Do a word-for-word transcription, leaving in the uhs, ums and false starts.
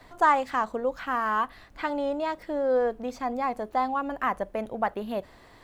ใจค่ะคุณลูกค้าทางนี้เนี่ยคือดิฉันอยากจะแจ้งว่ามันอาจจะเป็นอุบัติเหตุ